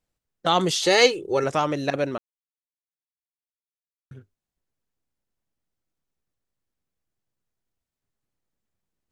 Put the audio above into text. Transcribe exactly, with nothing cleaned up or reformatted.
طعم الشاي ولا طعم اللبن مع...